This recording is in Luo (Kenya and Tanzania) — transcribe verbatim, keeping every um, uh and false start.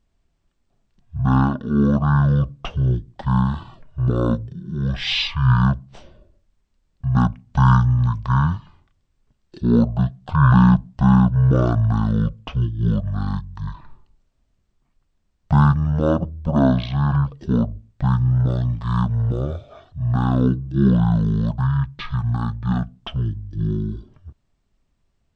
mag-usip na tinggi kodiklepe maneo tugunegi. Pingmar Brazil kod piny mangima ne ogoyore tinege tugo.